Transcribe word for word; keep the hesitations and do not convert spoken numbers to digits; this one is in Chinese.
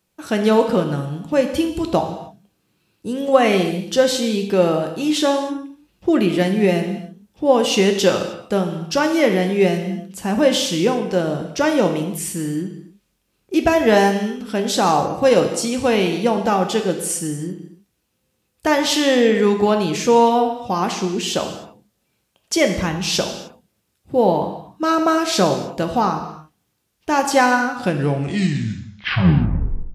很有可能会听不懂，因为这是一个医生、护理人员或学者等专业人员才会使用的专有名词，一般人很少会有机会用到这个词。但是如果你说滑鼠手、键盘手或妈妈手的话，大家很容易